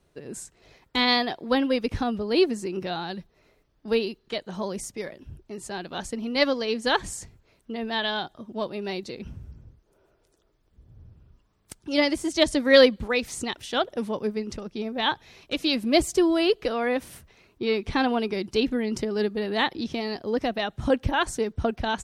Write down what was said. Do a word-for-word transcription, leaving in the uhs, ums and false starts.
And when we become believers in God, we get the Holy Spirit inside of us. And he never leaves us, no matter what we may do. You know, this is just a really brief snapshot of what we've been talking about. If you've missed a week, or if you kind of want to go deeper into a little bit of that, you can look up our podcast. We have podcasts